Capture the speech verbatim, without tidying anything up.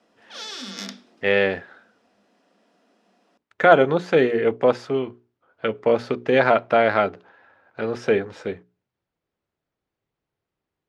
É. Cara, eu não sei, eu posso eu posso ter erra estar errado. Eu não sei, eu não sei.